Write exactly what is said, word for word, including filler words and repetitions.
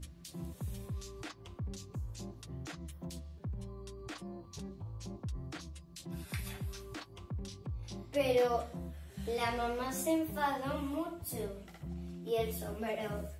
Pero la mamá se enfadó mucho y el sombrero